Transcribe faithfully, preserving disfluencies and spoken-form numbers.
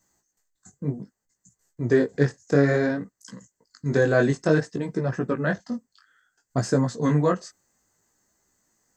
De este, de la lista de string que nos retorna esto, hacemos un words